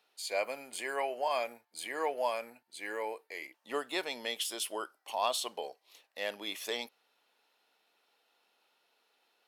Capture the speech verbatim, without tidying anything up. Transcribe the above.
seven zero one, zero one zero eight. Your giving makes this work possible, and we thank